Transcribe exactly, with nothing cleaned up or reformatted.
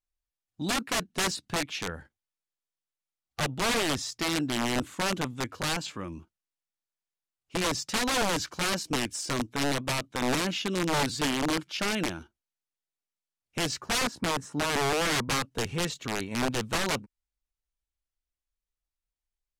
Look at this picture. A boy is standing in front of the classroom. He is telling his classmates something about the National Museum of China. His classmates learn more about the history and development